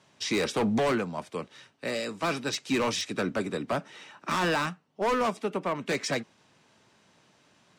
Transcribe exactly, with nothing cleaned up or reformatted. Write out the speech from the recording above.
στον πόλεμο αυτόν, ε, βάζοντας κυρώσεις κτλ, κτλ. Αλλά όλο αυτό το πράγμα το εξαγγέλνει